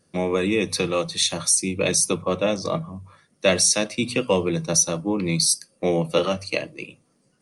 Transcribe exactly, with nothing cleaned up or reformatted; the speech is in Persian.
جمع‌آوری اطلاعات شخصی و استفاده از آنها در سطحی که قابل تصور نیست موافقت کردهایم.